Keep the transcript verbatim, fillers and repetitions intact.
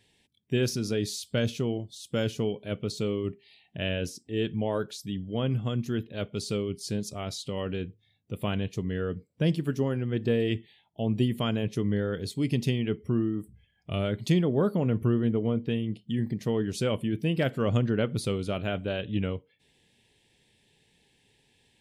This is a special, special episode as it marks the one hundredth episode since I started the Financial Mirror. Thank you for joining me today on the Financial Mirror as we continue to prove, uh, continue to work on improving the one thing you can control yourself. You would think after one hundred episodes I'd have that, you know,